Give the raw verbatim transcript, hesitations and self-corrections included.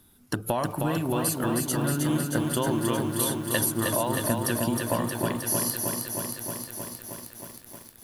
The parkway was originally a toll road, as were all Kentucky parkways.